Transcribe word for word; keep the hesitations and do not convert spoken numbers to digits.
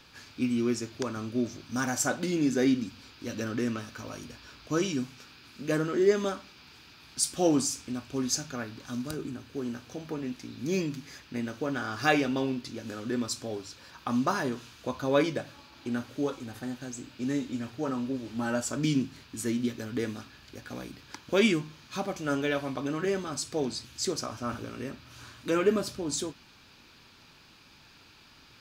ili iweze kuwa na nguvu mara sabini zaidi ya Ganoderma ya kawaida. Kwa hiyo Ganoderma spores ina polysaccharide ambayo inakuwa ina component nyingi na inakuwa na high amount ya Ganoderma spores ambayo kwa kawaida inakuwa inafanya kazi ina, inakuwa na nguvu mara sabini zaidi ya Ganoderma ya kawaida. Kwa hiyo hapa tunaangalia kwamba Ganoderma spores sio sawa sawa na Ganoderma. Ganoderma spores sio